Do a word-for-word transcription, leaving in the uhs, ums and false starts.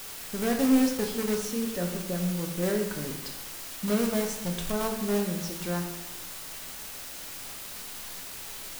The revenues that he received out of them were very great, no less than twelve millions of drachms.